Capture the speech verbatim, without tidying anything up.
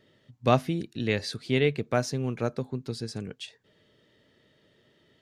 Buffy les sugiere que pasen un rato juntos esa noche.